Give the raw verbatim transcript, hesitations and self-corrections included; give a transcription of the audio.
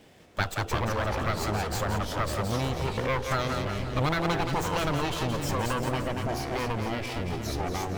That's what I want to press tonight. So I'm going to press the many people airplane. And when I'm going to get this animation, it's so I'm going to get this animation, it's so